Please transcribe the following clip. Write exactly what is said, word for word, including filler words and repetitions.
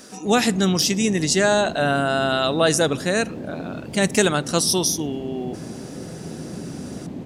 واحد من المرشدين اللي جاء آه الله يجزاه بالخير آه كان يتكلم عن تخصص و